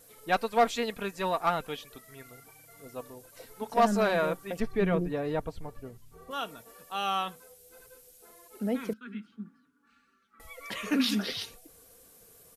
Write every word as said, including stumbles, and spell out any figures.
Я тут вообще не проделал. А, точно, тут мина. Я забыл. Ну, класса, да, иди вперед, я, я посмотрю. Ладно. А... Дайте.